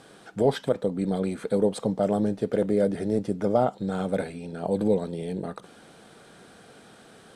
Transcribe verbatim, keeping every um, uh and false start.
Vo štvrtok by mali v Európskom parlamente prebiehať hneď dva návrhy na odvolanie